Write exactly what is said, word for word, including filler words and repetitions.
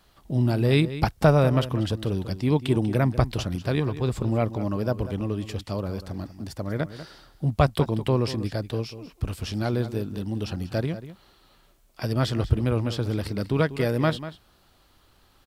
Una ley pactada además con el sector educativo. Quiero un gran pacto sanitario, lo puede formular como novedad porque no lo he dicho hasta ahora de esta, de esta manera. Un pacto con todos los sindicatos profesionales del, del mundo sanitario. Además, en los primeros meses de legislatura, que además